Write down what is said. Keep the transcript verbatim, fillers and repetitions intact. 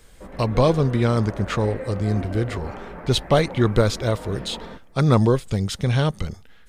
Above and beyond the control of the individual, despite your best efforts, a number of things can happen.